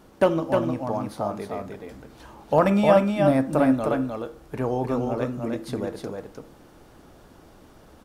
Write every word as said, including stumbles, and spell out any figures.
പെട്ടെന്ന് ഉണങ്ങിപ്പോകാൻ സാധ്യതയുണ്ട്. ഉണങ്ങിയ നേത്രങ്ങൾ രോഗങ്ങളെ വിളിച്ചു വരുത്തും.